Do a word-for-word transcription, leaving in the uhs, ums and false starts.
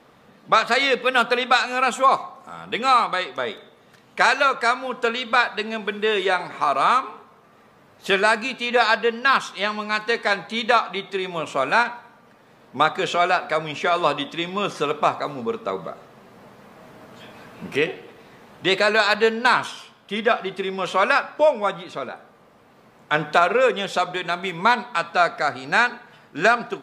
Bak saya pernah terlibat dengan rasuah. Ha, dengar baik-baik. Kalau kamu terlibat dengan benda yang haram, selagi tidak ada nas yang mengatakan tidak diterima solat, maka solat kamu insya-Allah diterima selepas kamu bertaubat. Okey? Dia kalau ada nas tidak diterima solat, pun wajib solat. Antaranya sabda Nabi, man atakahinan lam tu